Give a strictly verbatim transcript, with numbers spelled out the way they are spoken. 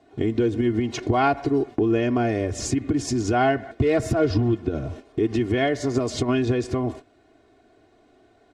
Em dois mil e vinte e quatro, o lema é: se precisar, peça ajuda. E diversas ações já estão